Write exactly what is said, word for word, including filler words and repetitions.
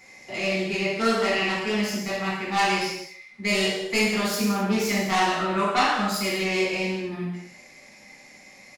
El director de Relaciones Internacionales del Centro Simon Wiesenthal Europa, con sede en